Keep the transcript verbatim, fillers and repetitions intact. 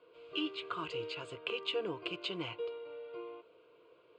Each cottage has a kitchen or kitchenette.